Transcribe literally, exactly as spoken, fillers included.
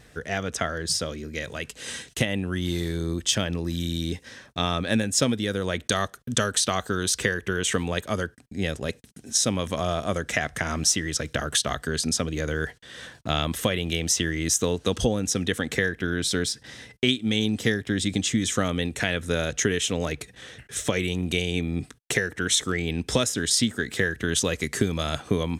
avatars, so you'll get like Ken, Ryu, Chun-Li, um, and then some of the other like dark Darkstalkers characters from like other, you know, like some of uh, other Capcom series like Darkstalkers and some of the other um, fighting game series. They'll they'll pull in some different characters. There's eight main characters you can choose from in kind of the traditional like fighting game character screen. Plus there's secret characters like Akuma, who I'm